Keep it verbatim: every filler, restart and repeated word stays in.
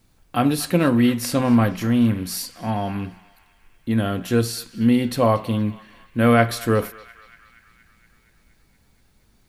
I'm just gonna read some of my dreams. Um, you know, just me talking, no extra